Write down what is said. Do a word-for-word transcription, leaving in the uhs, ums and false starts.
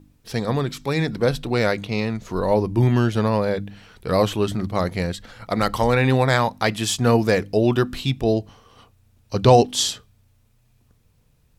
saying, I'm going to explain it the best way I can for all the boomers and all that that also listen to the podcast. I'm not calling anyone out. I just know that older people, adults,